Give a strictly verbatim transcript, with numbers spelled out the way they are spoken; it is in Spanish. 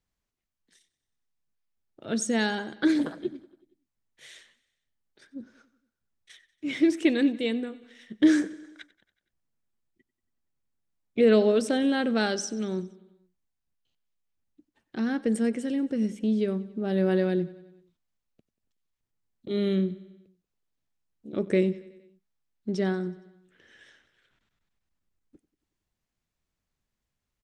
O sea, es que no entiendo. ¿Y de los huevos salen larvas? No. Ah, pensaba que salía un pececillo. Vale, vale, vale. Mm, ok, ya.